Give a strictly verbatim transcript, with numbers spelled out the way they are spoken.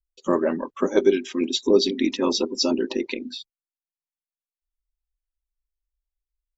program are prohibited from disclosing details of its undertakings.